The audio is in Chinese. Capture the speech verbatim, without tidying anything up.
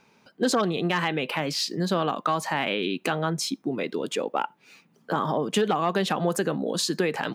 那时候你应该还没开始，那时候老高才刚刚起步没多久吧。然后就是老高跟小莫这个模式对谈